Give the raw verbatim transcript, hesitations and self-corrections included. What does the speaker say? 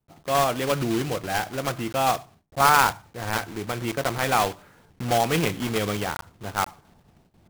ก็เรียกว่าดูให้หมดแล้วแล้วบางทีก็พลาดนะฮะหรือบางทีก็ทำให้เรามองไม่เห็นอีเมลบางอย่างนะครับ